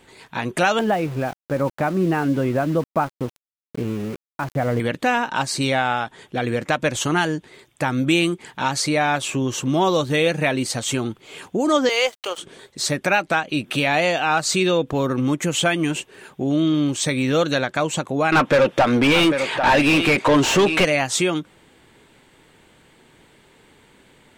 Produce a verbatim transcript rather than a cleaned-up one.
anclado en la isla, pero caminando y dando pasos eh, hacia la libertad, hacia la libertad personal, también hacia sus modos de realización. Uno de estos se trata, y que ha, ha sido por muchos años un seguidor de la causa cubana, pero también, pero también alguien que con su creación